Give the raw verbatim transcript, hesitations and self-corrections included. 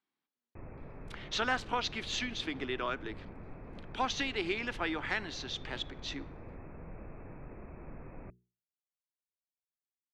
Så lad os prøve at skifte synsvinkel et øjeblik. Prøv at se det hele fra Johannes' perspektiv.